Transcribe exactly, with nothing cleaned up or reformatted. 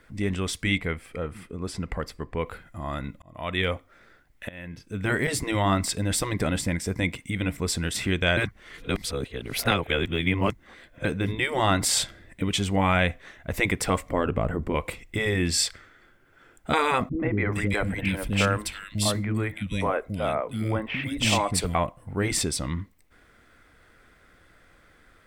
D'Angelo speak. I've, I've listened to parts of her book on, on audio. And there is nuance, and there's something to understand, because I think even if listeners hear that, the nuance, which is why I think a tough part about her book is uh, maybe a redefinition of terms, arguably, but uh, when she talks about racism,